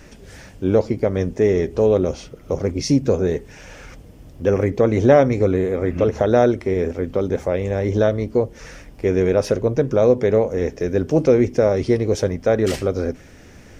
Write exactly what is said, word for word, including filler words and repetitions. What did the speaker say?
Lógicamente todos los, los requisitos de, del ritual islámico, el ritual halal, que es el ritual de faena islámico, que deberá ser contemplado, pero este, del punto de vista higiénico-sanitario las plantas